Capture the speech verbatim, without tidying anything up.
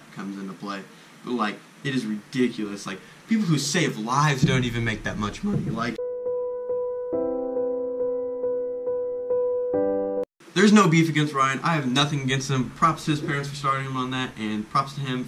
comes into play. But, like, it is ridiculous. Like, people who save lives don't even make that much money. Like, there's no beef against Ryan. I have nothing against him. Props to his parents for starting him on that, and props to him